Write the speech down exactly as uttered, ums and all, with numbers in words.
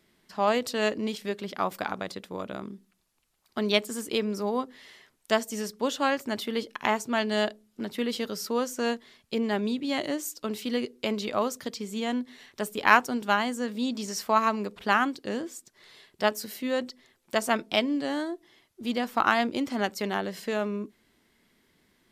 heute nicht wirklich aufgearbeitet wurde. Und jetzt ist es eben so, dass dieses Buschholz natürlich erstmal eine natürliche Ressource in Namibia ist und viele N G Os kritisieren, dass die Art und Weise, wie dieses Vorhaben geplant ist, dazu führt, dass am Ende wieder vor allem internationale Firmen